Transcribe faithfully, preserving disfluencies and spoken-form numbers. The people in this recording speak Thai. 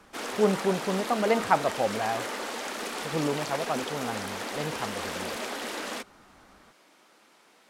คุณคุณคุณไม่ต้องมาเล่นคำกับผมแล้วคุณรู้ไหมครับว่าตอนนี้คุณกำลังเล่นคำกับผมอยู่